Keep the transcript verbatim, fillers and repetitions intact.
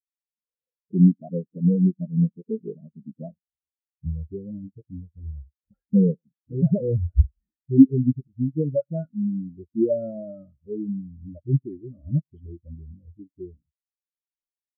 Quindi para también y para nosotros era utilizar. Me lo llevan a nosotros en esa lugar. El, el vicepresidente del Barça decía hoy en, en la prensa, y bueno, anoche lo vi también, ¿no? Es decir, que